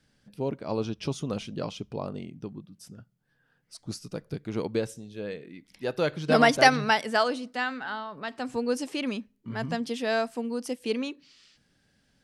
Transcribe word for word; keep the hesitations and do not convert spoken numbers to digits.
network, ale že čo sú naše ďalšie plány do budúcna? Skús to takto akože objasniť, že ja to akože dávam no mať tak, tam, že... mať, založiť tam, uh, mať tam fungujúce firmy. Mm-hmm. Mať tam tiež uh, fungujúce firmy.